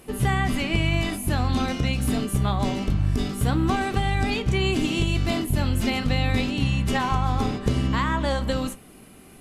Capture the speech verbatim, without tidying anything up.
Sizes, some are big, some small. Some are very deep and some stand very tall. I love those